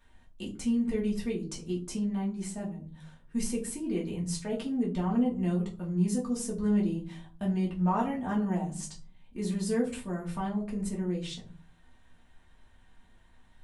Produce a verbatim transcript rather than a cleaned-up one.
eighteen thirty-three to eighteen ninety-seven, who succeeded in striking the dominant note of musical sublimity amid modern unrest, is reserved for our final consideration.